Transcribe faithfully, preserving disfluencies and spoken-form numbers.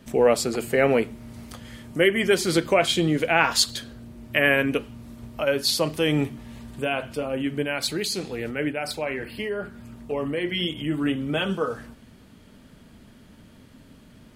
for us as a family. Maybe this is a question you've asked, and uh, it's something that uh, you've been asked recently, and maybe that's why you're here, or maybe you remember